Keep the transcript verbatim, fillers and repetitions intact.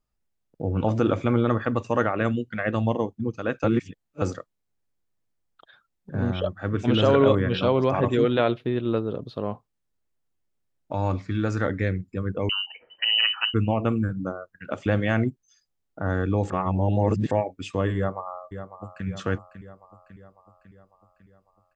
ومن افضل الافلام اللي انا بحب اتفرج عليها ممكن اعيدها مره واثنين وثلاثه الفيل الازرق. مش آه بحب الفيل مش الازرق قوي، اول يعني مش لو اول واحد تعرفه. يقول لي على الفيل الازرق بصراحه. اه الفيل الازرق جامد جامد قوي. النوع ده من, ال- من الافلام يعني. آه اللي هو مع ماما رعب شويه، مع ممكن شويه